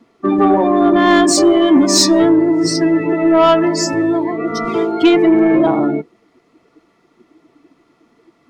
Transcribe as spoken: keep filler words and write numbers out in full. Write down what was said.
Born as innocence and glorious light, giving love